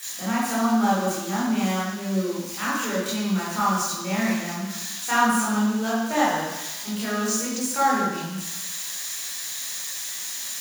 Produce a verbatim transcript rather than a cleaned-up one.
Then I fell in love with a young man who, after obtaining my promise to marry him, found someone who loved better and carelessly discarded me.